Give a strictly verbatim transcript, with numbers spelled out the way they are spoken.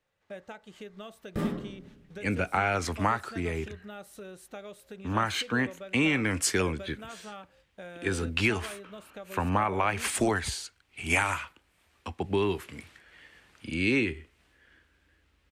in the eyes of my Creator. My strength and intelligence is a gift from my life force, Yah, up above me. Yeah.